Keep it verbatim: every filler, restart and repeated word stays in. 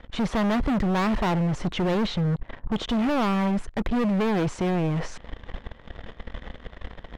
She saw nothing to laugh at in the situation, which to her eyes appeared very serious.